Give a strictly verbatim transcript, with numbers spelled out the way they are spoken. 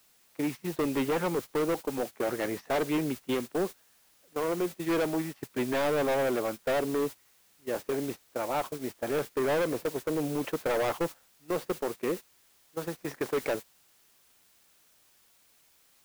crisis donde ya no me puedo como que organizar bien mi tiempo. Normalmente yo era muy disciplinado a la hora de levantarme y hacer mis trabajos, mis tareas, pero ahora me está costando mucho trabajo, no sé por qué, no sé si es que estoy cansado.